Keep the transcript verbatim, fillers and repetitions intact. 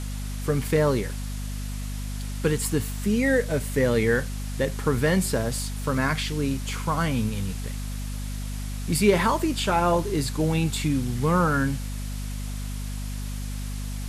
from failure. But it's the fear of failure that prevents us from actually trying anything. You see, a healthy child is going to learn